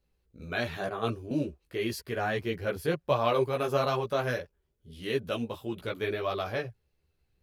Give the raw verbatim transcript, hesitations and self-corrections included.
میں حیران ہوں کہ اس کرایے کے گھر سے پہاڑوں کا نظارہ ہوتا ہے۔ یہ دم بخود کر دینے والا ہے!